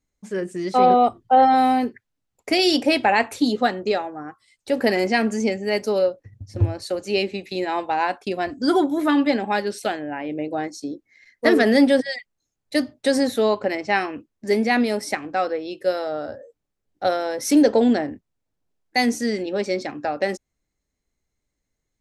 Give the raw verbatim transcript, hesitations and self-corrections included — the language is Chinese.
司的资讯？呃呃，可以可以把它替换掉吗？就可能像之前是在做什么手机 A P P， 然后把它替换，如果不方便的话就算了啦，也没关系。但反正就是，就就是说，可能像人家没有想到的一个呃新的功能，但是你会先想到，但是